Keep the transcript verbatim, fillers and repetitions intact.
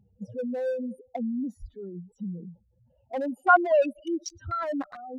It remains a mystery to me. And in some ways, each time I